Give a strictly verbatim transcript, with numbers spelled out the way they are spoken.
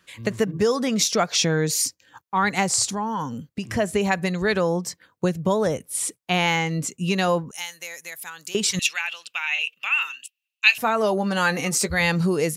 mm-hmm. that the building structures aren't as strong because they have been riddled with bullets and, you know, and their, their foundations rattled by bombs. I follow a woman on Instagram who is